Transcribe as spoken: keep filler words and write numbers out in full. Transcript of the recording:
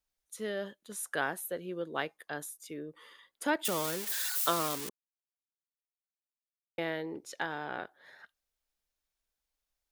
to discuss that he would like us to touch on. Um, and uh,